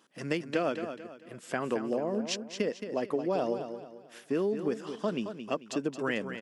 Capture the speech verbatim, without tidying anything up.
And they dug and found a large pit like a well, filled with honey up to the brim.